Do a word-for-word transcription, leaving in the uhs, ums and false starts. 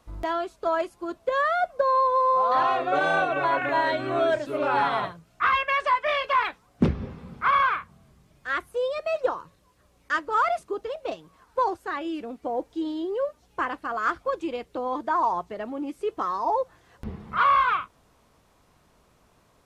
Não estou escutando! Alô, Papai Úrsula! Ai, minhas amigas! Ah! Assim é melhor. Agora escutem bem. Vou sair um pouquinho para falar com o diretor da Ópera Municipal. Ah!